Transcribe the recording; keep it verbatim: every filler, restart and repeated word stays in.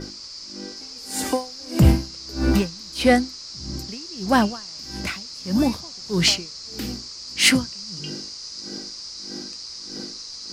从演艺圈里里外外、台前幕后的故事，说给你。